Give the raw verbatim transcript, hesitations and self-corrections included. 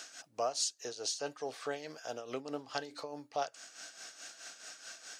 Bus is a central frame and aluminum honeycomb platform.